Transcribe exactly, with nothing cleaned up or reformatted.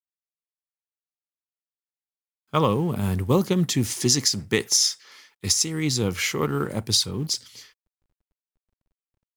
Hello, and welcome to Physics Bits, a series of shorter episodes